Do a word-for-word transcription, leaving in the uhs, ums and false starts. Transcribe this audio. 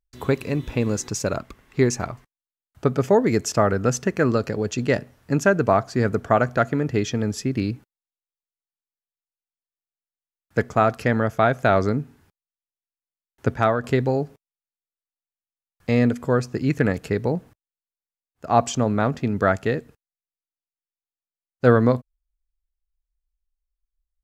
Quick and painless to set up. Here's how. But before we get started, let's take a look at what you get. Inside the box, you have the product documentation and C D, the Cloud Camera five thousand, the power cable, and of course the Ethernet cable, the optional mounting bracket, the remote